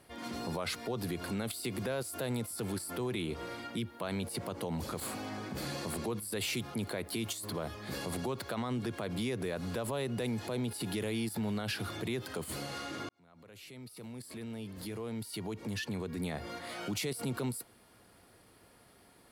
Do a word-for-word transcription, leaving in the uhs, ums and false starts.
Ваш подвиг навсегда останется в истории и памяти потомков. В год защитника Отечества, в год команды Победы, отдавая дань памяти героизму наших предков, мы обращаемся мысленно и к героям сегодняшнего дня, участникам